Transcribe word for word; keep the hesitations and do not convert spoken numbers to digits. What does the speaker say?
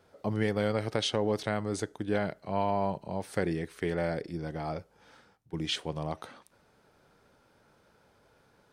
Ami még nagyon nagy hatással volt rám, ezek ugye a, a Feriékféle illegál bulis vonalak.